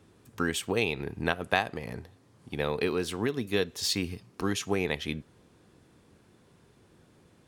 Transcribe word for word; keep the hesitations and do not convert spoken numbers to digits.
Bruce Wayne, not Batman. You know, it was really good to see Bruce Wayne actually